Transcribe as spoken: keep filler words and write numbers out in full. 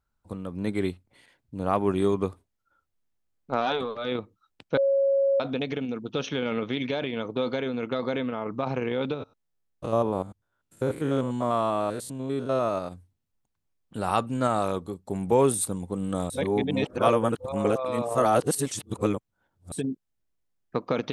كنا بنجري، بنلعبوا رياضة. ايوه ايوه. ساعات بنجري من البطوش للانوفيل جري، ناخدوها جري ونرجعوا جري من على البحر رياضه. طبعا. فاكر لما اسمه ايه ده، لعبنا ج- كومبوز لما كنا سلو مركبين بنلعب على اترابل، مدى تحملات اتنين اه. فرع تسلش كله. فكرتني